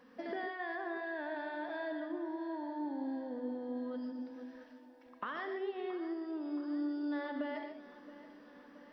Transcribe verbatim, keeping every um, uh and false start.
يتساءلون عن النبأ